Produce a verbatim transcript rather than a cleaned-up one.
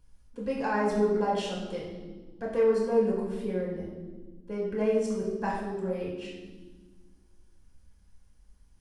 The big eyes were bloodshot then, but there was no look of fear in them. They blazed with baffled rage.